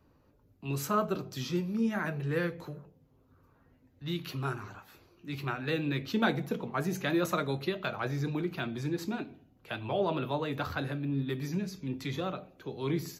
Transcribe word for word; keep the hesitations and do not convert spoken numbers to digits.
مصادرة جميع أملاكه ليك ما نعرف ليك مع لأن كما قلت لكم عزيز كان يسرق وكيقر. عزيز مولي كان بزنس مان، كان معظم الفضاء يدخلها من البزنس من التجارة تو أوريس